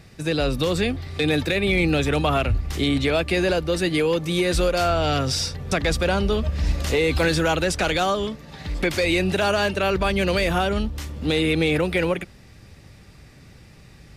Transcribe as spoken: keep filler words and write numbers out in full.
Desde las doce en el tren y nos hicieron bajar. Y llevo aquí desde las doce, llevo diez horas acá esperando, eh, con el celular descargado. Me pedí entrar a entrar al baño, no me dejaron. Me, me dijeron que no porque...